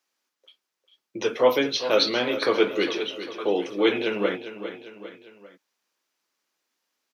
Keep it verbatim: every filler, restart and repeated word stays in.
The province has many covered bridges, called wind and rain.